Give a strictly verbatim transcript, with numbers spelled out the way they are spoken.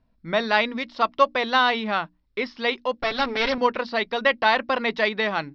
ਮੈਂ ਲਾਈਨ ਵਿੱਚ ਸਭ ਤੋਂ ਪਹਿਲਾਂ ਆਈ ਹਾਂ, ਇਸ ਲਈ ਉਹ ਪਹਿਲਾਂ ਮੇਰੇ ਮੋਟਰਸਾਈਕਲ ਦੇ ਟਾਇਰ ਭਰਨੇ ਚਾਹੀਦੇ ਹਨ।